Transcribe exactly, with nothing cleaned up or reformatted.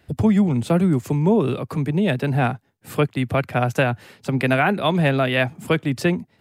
Og på julen, så har du jo formået at kombinere den her frygtelige podcast her, som generelt omhandler, ja, frygtelige ting,